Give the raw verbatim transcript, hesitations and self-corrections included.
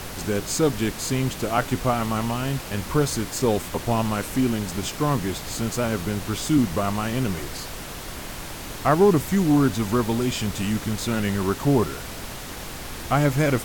That subject seems to occupy my mind and press itself upon my feelings the strongest since I have been pursued by my enemies. I wrote a few words of revelation to you concerning a recorder. I have had a